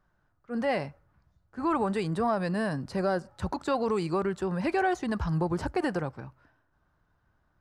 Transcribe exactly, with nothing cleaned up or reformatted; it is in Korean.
그런데 그거를 먼저 인정하면은 제가 적극적으로 이거를 좀 해결할 수 있는 방법을 찾게 되더라고요.